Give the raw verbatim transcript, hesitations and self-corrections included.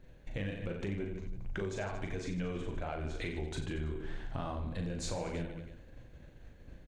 And it, but David goes out because he knows what God is able to do. Um, and then Saul again